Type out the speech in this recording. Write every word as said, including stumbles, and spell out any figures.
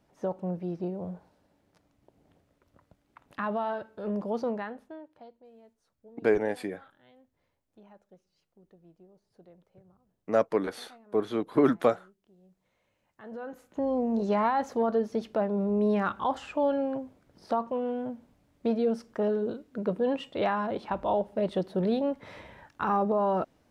Sockenvideo. Aber im Großen und Ganzen fällt mir jetzt Rumi Venecia ein. Die hat richtig gute Videos zu dem Thema. Nápoles, por su culpa. Ansonsten, ja, es wurde sich bei mir auch schon Sockenvideos ge gewünscht. Ja, ich habe auch welche zu liegen, aber